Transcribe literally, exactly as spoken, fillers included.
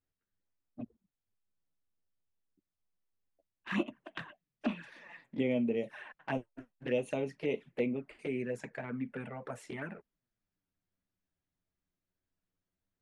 Bien, Andrea. Andrea, sabes que tengo que ir a sacar a mi perro a pasear.